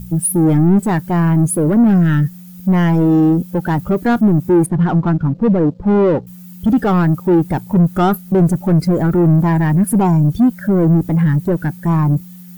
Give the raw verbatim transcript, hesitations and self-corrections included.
เสียงจากการเสวนาในโอกาสครบรอบหนึ่งปีสภาองค์กรของผู้บริโภคพิธีกรคุยกับคุณก๊อฟเบญจพลเชยอรุณดารานักแสดงที่เคยมีปัญหาเกี่ยวกับการ